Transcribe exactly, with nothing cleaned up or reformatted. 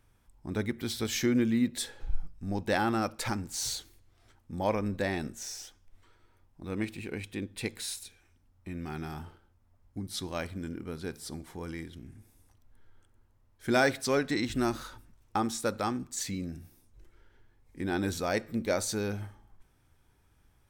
Und da gibt es das schöne Lied Moderner Tanz, Modern Dance. Und da möchte ich euch den Text in meiner unzureichenden Übersetzung vorlesen. Vielleicht sollte ich nach Amsterdam ziehen, in eine Seitengasse,